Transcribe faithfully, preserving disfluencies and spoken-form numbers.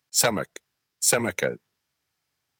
سمك سمكة